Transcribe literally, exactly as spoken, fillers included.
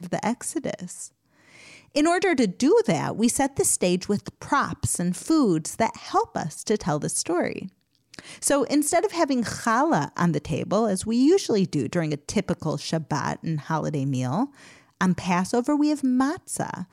the Exodus. In order to do that, we set the stage with props and foods that help us to tell the story. So instead of having challah on the table, as we usually do during a typical Shabbat and holiday meal, on Passover we have matzah,